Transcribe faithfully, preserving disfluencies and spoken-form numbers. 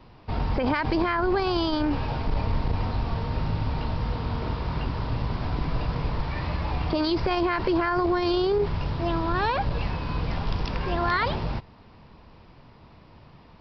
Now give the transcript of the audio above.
Say Happy Halloween. Can you say Happy Halloween? You want? You want?